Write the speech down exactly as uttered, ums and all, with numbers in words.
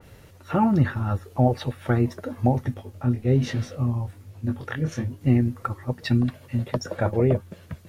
Carney has also faced multiple allegations of nepotism and corruption in his career.